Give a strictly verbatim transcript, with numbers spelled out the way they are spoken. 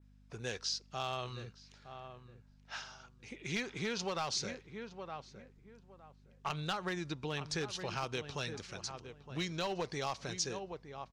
The Knicks. Um, the Knicks. Um, here, here's what I'll say. Here, here's what I'll say. Here's what I'll say. I'm not ready to blame I'm Tibbs for how they're playing defensively. How they're playing. We know what the offense we is. Know what the offense